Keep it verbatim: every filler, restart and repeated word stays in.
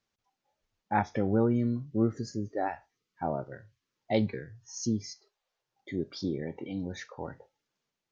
After William Rufus's death, however, Edgar ceased to appear at the English court.